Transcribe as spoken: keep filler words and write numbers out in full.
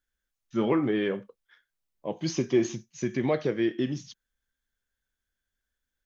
C'est drôle, mais en, en plus, c'était c'est- c'était moi qui avais émis